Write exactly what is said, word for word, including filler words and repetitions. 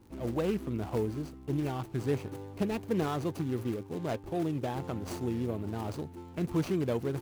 away from the hoses in the off position. Connect the nozzle to your vehicle by pulling back on the sleeve on the nozzle and pushing it over the